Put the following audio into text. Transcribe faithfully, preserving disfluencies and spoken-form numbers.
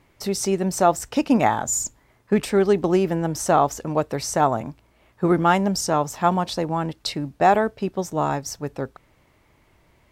who see themselves kicking ass, who truly believe in themselves and what they're selling, who remind themselves how much they want to better people's lives with their